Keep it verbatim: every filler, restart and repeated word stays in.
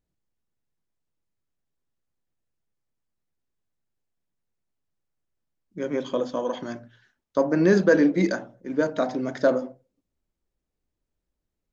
جميل خالص يا عبد الرحمن. طب بالنسبة للبيئة البيئة بتاعت المكتبة.